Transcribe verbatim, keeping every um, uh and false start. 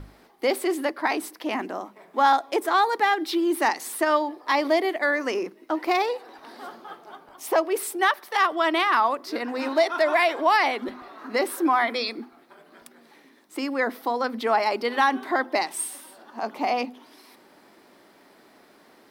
This is the Christ candle. Well, it's all about Jesus, so I lit it early, okay? So we snuffed that one out, and we lit the right one this morning. See, we're full of joy. I did it on purpose, okay?